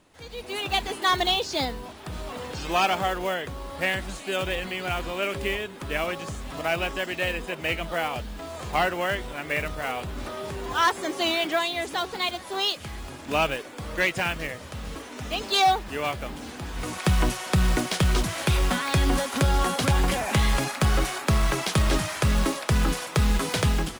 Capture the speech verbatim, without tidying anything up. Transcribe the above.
What did you do to get this nomination? It's a lot of hard work. Parents instilled it in me when I was a little kid. They always just, when I left every day, they said, make them proud. Hard work, and I made them proud. Awesome. So you're enjoying yourself tonight at Sweet? Love it. Great time here. Thank you. You're welcome. I am the club rocker.